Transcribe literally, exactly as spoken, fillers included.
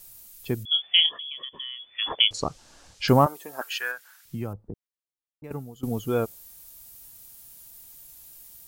چه شما میتونید همیشه یاد بگیرید. یه رو موضوع موضوع